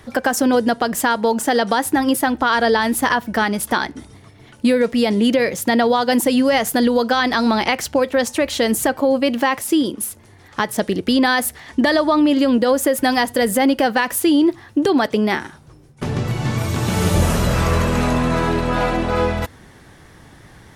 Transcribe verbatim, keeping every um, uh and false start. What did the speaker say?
Kakasunod na pagsabog sa labas ng isang paaralan sa Afghanistan. European leaders nanawagan sa U S na luwagan ang mga export restrictions sa COVID vaccines. At sa Pilipinas, dalawang milyong doses ng AstraZeneca vaccine dumating na.